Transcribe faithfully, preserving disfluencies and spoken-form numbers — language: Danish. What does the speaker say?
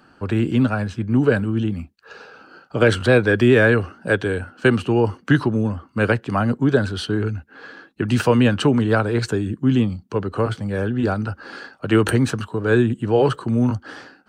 og det indregnes i den nuværende udligning. Og resultatet af det er jo, at fem store bykommuner med rigtig mange uddannelsessøgende, jamen de får mere end to milliarder ekstra i udligning på bekostning af alle vi andre. Og det er jo penge, som skulle have været i vores kommuner.